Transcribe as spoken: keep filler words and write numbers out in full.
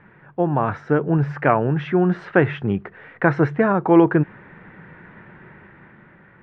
o masă, un scaun și un sfeșnic, ca să stea acolo când